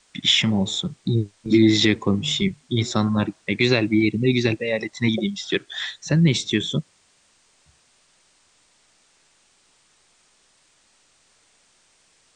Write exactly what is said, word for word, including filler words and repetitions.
bir işim olsun. İngilizce konuşayım. İnsanlar e, güzel bir yerine, güzel bir eyaletine gideyim istiyorum. Sen ne istiyorsun?